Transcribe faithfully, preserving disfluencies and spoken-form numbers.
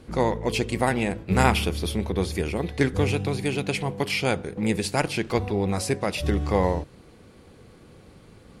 Tylko oczekiwanie nasze w stosunku do zwierząt, tylko że to zwierzę też ma potrzeby. Nie wystarczy kotu nasypać tylko